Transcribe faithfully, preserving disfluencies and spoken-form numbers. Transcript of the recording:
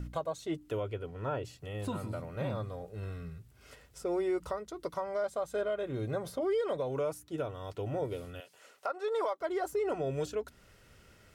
正しいってわけでもないしね。そうそうそう、なんだろうね、うん、あのうんそういうかんちょっと考えさせられる。でもそういうのが俺は好きだなと思うけどね。単純に分かりやすいのも面白く